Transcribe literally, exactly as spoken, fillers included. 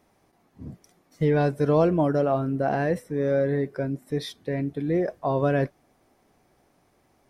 He was a role model on the ice where he consistently overachieved.